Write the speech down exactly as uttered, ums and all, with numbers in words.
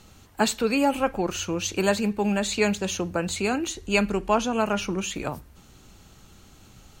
Estudia els recursos i les impugnacions de subvencions i en proposa la resolució.